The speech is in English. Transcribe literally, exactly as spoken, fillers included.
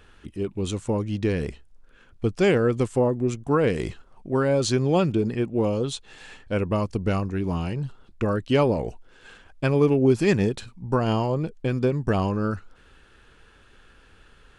It was a foggy day, but there the fog was gray, whereas in London it was, at about the boundary line, dark yellow, and a little within it brown, and then browner.